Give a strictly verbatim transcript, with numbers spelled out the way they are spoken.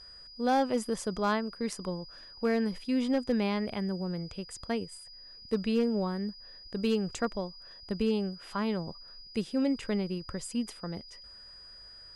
Love is the sublime crucible wherein the fusion of the man and the woman takes place. The being one, the being triple, the being final, the human trinity proceeds from it.